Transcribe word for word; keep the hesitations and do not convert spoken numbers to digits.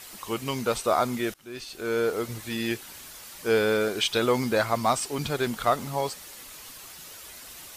Begründung, dass da angeblich äh, irgendwie äh, Stellungen der Hamas unter dem Krankenhaus